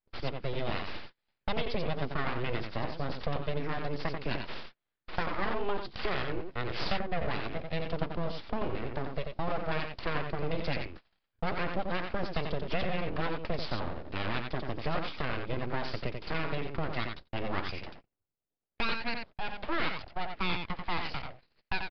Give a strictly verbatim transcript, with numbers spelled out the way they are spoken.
click the U S. A meeting with the foreign ministers was to have been held in Saint Louis. So how much time and send the web into the postponement of the Albright Tarleton meeting? Well, I put that question to Gillian Gunn Crystal, director of the Georgetown University Tarleton Project in Washington. That was a part with that assertion.